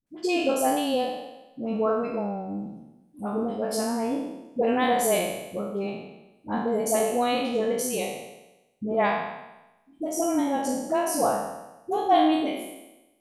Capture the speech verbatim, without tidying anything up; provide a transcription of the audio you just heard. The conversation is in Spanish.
Chicos, salía, después me con algunas personas ahí, pero nada serio, porque antes de salir con ellos yo decía, mira, esta es una relación casual, no permites